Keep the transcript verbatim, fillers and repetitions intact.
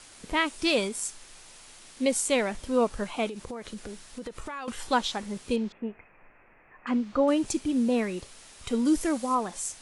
The fact is," Miss Sarah threw up her head importantly, with a proud flush on her thin cheeks, "I'm going to be married to Luther Wallace.